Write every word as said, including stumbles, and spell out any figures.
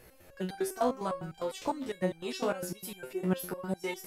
который стал главным толчком для дальнейшего развития ее фермерского хозяйства.